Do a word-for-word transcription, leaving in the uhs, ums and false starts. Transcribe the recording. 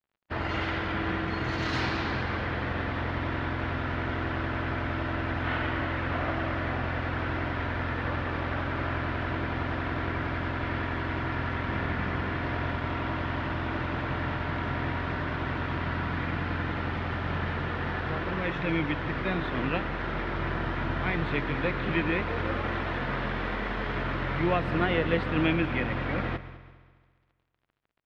İşlemi bittikten sonra aynı şekilde kilidi yuvasına yerleştirmemiz gerekiyor.